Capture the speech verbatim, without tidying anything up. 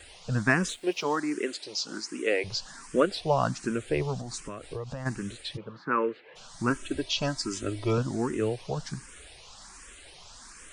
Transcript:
In the vast majority of instances, the eggs, once lodged in a favorable spot, are abandoned to themselves, left to the chances of good or ill fortune.